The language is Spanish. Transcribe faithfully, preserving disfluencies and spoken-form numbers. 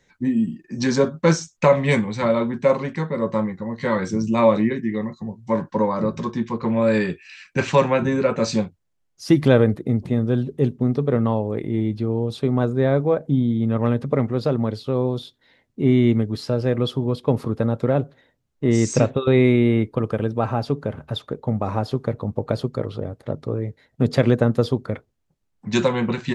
Y yo ya, pues también, o sea, la agüita rica, pero también como que a veces la varío y digo, ¿no? Como por probar otro tipo como de, de formas de hidratación. Sí, claro, ent- entiendo el, el punto, pero no, eh, yo soy más de agua y normalmente, por ejemplo, los almuerzos eh, me gusta hacer los jugos con fruta natural. Eh, Sí, Trato de colocarles baja azúcar, azúcar, con baja azúcar, con poca azúcar, o sea, trato de no echarle tanta azúcar. yo también prefiero